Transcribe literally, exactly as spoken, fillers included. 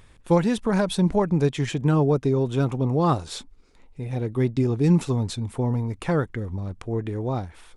For it is perhaps important that you should know what the old gentleman was. He had a great deal of influence in forming the character of my poor dear wife.